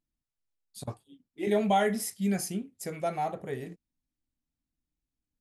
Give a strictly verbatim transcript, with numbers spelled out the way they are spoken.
Só que ele é um bar de esquina, assim, você não dá nada pra ele.